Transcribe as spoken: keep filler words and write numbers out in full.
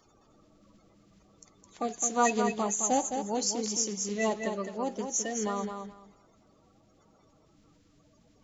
Volkswagen Passat восемьдесят девятого года цена.